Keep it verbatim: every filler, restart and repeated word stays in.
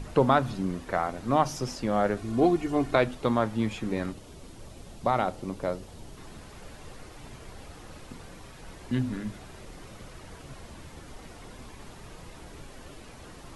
Tomar vinho, cara. Nossa senhora, morro de vontade de tomar vinho chileno. Barato, no caso. Uhum.